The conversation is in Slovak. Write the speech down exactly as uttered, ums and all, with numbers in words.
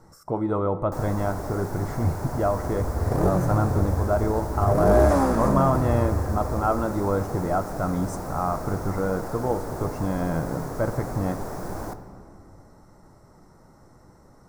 covidové opatrenia, ktoré prišli ďalšie, sa nám to nepodarilo, ale normálne ma to navnadilo ešte viac tam ísť, a pretože to bolo skutočne perfektne